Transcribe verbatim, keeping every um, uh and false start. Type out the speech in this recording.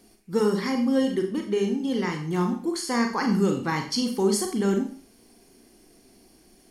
G hai mươi được biết đến như là nhóm quốc gia có ảnh hưởng và chi phối rất lớn.